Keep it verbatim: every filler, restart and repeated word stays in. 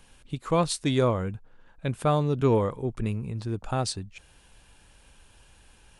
He crossed the yard and found the door opening into the passage.